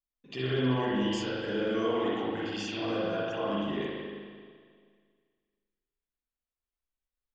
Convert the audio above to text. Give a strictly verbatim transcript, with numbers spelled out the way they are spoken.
Cet événement unique s'appelle alors les compétitions à la balle trois milliers.